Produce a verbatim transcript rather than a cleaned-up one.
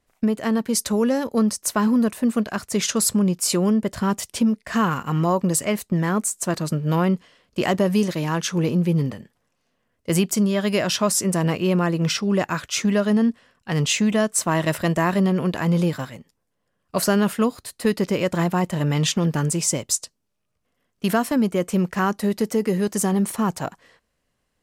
Mit einer Pistole und zweihundertfünfundachtzig Schuss Munition betrat Tim K. am Morgen des elften März zweitausendneun die Albertville-Realschule in Winnenden. Der siebzehnjährige erschoss in seiner ehemaligen Schule acht Schülerinnen, einen Schüler, zwei Referendarinnen und eine Lehrerin. Auf seiner Flucht tötete er drei weitere Menschen und dann sich selbst. Die Waffe, mit der Tim K. tötete, gehörte seinem Vater.